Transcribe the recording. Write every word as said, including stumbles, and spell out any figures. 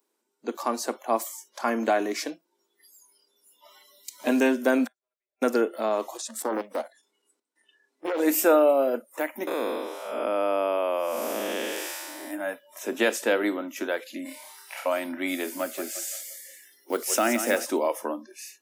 the concept of time dilation. And then, then another uh, question following that. Well, it's a technical, uh, and I suggest everyone should actually try and read as much as what, what science, science has to offer on this.